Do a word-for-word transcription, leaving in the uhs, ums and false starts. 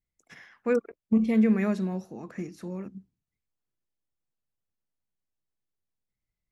我以为冬天就没有什么活可以做了。